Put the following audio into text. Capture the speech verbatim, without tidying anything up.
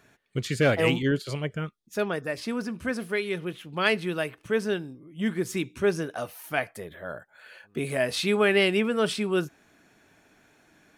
What'd she say, like and, eight years or something like that? Something like that. She was in prison for eight years, which, mind you, like prison, you could see prison affected her because she went in, even though she was